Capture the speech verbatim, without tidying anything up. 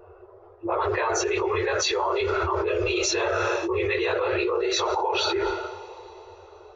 La mancanza di comunicazioni non permise un immediato arrivo dei soccorsi.